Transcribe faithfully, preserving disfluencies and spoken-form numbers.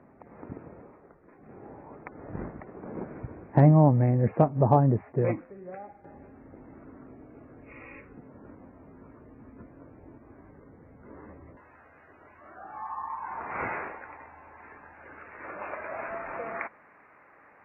Hang on, man. There's something behind us still.